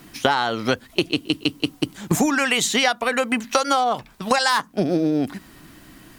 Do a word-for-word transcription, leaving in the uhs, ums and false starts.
Sage. Vous le laissez après le bip sonore. Voilà.